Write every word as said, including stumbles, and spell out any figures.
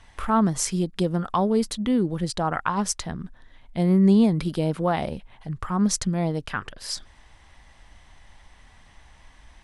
promise he had given always to do what his daughter asked him, and in the end he gave way, and promised to marry the Countess.